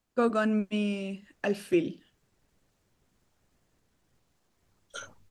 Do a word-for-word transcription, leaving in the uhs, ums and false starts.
con mi alfil.